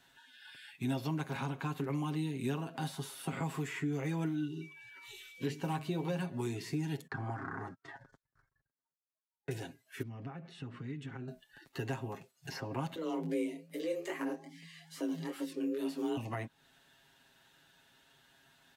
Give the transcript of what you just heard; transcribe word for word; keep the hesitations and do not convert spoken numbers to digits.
ينظم لك الحركات العمالية، يرأس الصحف الشيوعية والاشتراكية وغيرها، ويثير التمرد. إذن فيما بعد سوف يجعل تدهور الثورات الأوروبية اللي انتحرت سنة ألف وثمانمائة وثمانية وأربعين